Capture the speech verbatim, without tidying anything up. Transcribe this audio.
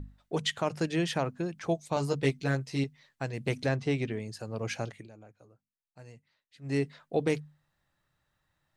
o çıkartacağı şarkı çok fazla beklenti hani beklentiye giriyor insanlar o şarkıyla alakalı. Hani şimdi o